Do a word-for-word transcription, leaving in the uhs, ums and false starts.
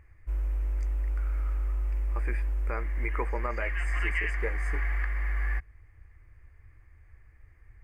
Hafiften mikrofondan belki size ses gelsin.